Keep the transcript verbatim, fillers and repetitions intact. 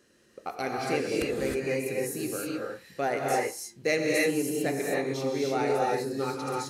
understandably playing against the deceiver. But then we see in the second one when she realized that this is not just